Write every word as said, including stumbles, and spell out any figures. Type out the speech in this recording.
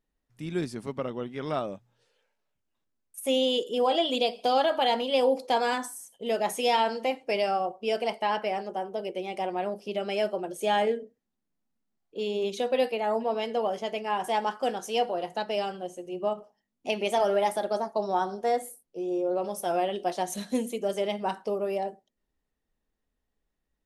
estilo y se fue para cualquier lado. Sí, igual el director para mí le gusta más lo que hacía antes, pero vio que la estaba pegando tanto que tenía que armar un giro medio comercial. Y yo espero que en algún momento, cuando ya tenga, sea más conocido, porque la está pegando ese tipo, empiece a volver a hacer cosas como antes y volvamos a ver el payaso en situaciones más turbias.